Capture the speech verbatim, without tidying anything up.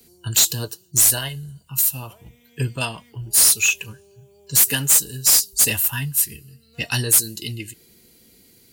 anstatt seine Erfahrung über uns zu stülpen. Das Ganze ist sehr feinfühlig. Wir alle sind individuell.